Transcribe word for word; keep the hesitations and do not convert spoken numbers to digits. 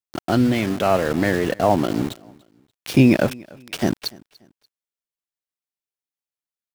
unnamed daughter married Elmund, King of Kent.